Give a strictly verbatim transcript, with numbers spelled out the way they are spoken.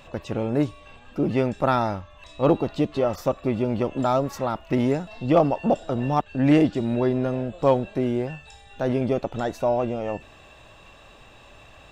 cái chữ này cứ dương pra lúc cái chiếc chợ sọt cứ dương dục đám slap tía do một bọc ở mót lia chỉ mùi nâng phong tía ta dương vô tập này so dương